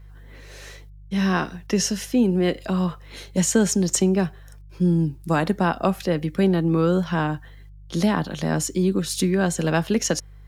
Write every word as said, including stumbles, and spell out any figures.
Ja, det er så fint med, åh, jeg sidder sådan og tænker, hmm, hvor er det bare ofte, at vi på en eller anden måde har lært at lade os ego styre os, eller i hvert fald ikke sat